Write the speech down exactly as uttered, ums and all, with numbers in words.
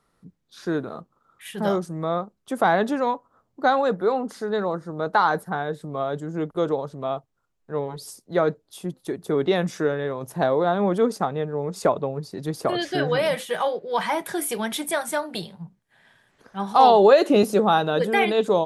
是的，还有是的，什么？就反正这种，我感觉我也不用吃那种什么大餐，什么就是各种什么那种西要去酒酒店吃的那种菜，我感觉我就想念这种小东西，就小对对对，吃什么的。我也是。哦，我还特喜欢吃酱香饼，然哦，后我也挺喜欢的，对，就是但是那种